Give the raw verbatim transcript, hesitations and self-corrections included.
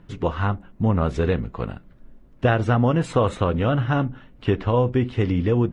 با هم مناظره میکنن. در زمان ساسانیان هم کتاب کلیله و